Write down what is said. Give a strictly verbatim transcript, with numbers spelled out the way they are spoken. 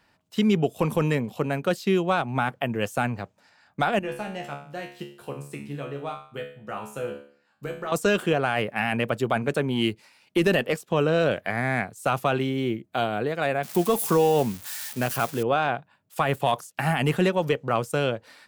ที่มีบุคคลคนหนึ่งคนนั้นก็ชื่อว่ามาร์คแอนเดอร์สันครับมาร์คแอนเดอร์สันเนี่ยครับได้คิดค้นสิ่งที่เราเรียกว่าเว็บเบราว์เซอร์เว็บเบราว์เซอร์คืออะไรอ่าในปัจจุบันก็จะมี Internet Explorer อ่า Safari เอ่อเรียกอะไรนะ Google Chrome นะครับหรือว่า Firefox อ่าอันนี้เขาเรียกว่าเว็บเบราว์เซอร์